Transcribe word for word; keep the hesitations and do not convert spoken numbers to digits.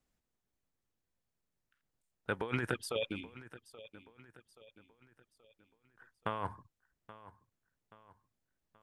طب قول لي طب سؤال بقول لي طب سؤال بقول لي طب سؤال بقول لي طب سؤال اه